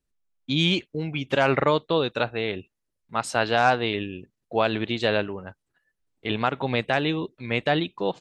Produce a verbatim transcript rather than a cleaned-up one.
y un vitral roto detrás de él, más allá del cual brilla la luna. El marco metálico, metálico